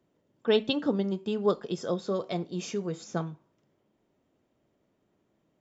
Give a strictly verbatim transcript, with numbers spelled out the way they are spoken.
creating community work is also an issue with some